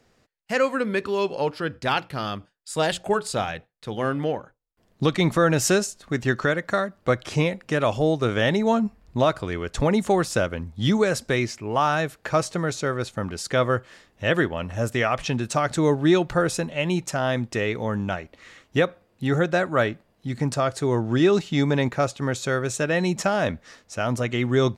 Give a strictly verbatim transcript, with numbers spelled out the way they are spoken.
Head over to michelob ultra dot com slash courtside to learn more. Looking for an assist with your credit card but can't get a hold of anyone? Luckily, with twenty-four seven U S-based live customer service from Discover, everyone has the option to talk to a real person anytime, day or night. Yep, you heard that right. You can talk to a real human in customer service at any time. Sounds like a real